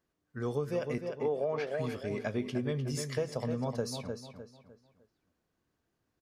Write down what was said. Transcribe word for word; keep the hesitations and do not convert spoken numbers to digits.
Le revers est orange cuivré avec les mêmes discrètes ornementations.